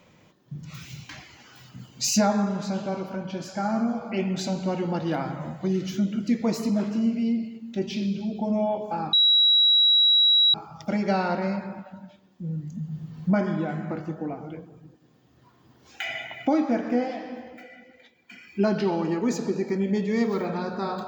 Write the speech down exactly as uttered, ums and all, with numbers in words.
Siamo in un santuario francescano e in un santuario mariano, quindi ci sono tutti questi motivi che ci inducono a pregare Maria in particolare. Poi perché la gioia? Voi sapete che nel Medioevo era nata